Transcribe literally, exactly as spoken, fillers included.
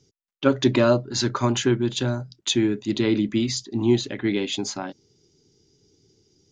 Doctor Gelb is a contributor to "The Daily Beast", a news aggregation site.